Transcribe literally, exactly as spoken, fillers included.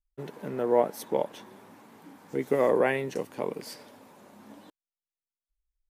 in the right spot. We grow a range of colours.